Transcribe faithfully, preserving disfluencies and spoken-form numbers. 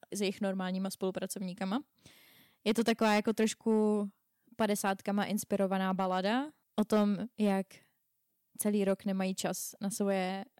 s jejich normálníma spolupracovníkama. Je to taková jako trošku padesátkama inspirovaná balada o tom, jak celý rok nemají čas na svoje